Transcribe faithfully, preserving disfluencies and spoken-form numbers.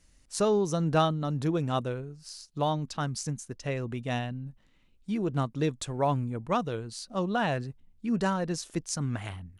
Souls undone, undoing others, long time since the tale began. You would not live to wrong your brothers, O lad, you died as fits a man.